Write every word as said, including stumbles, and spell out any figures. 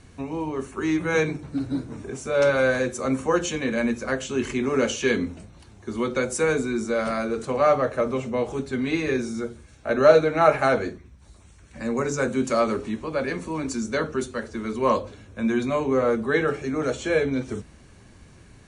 Ooh, free even. It's uh, it's unfortunate, and it's actually Chilul Hashem, because what that says is uh, the Torah of HaKadosh Baruch Hu to me is I'd rather not have it. And what does that do to other people? That influences their perspective as well. And there's no uh, greater Chilul Hashem than to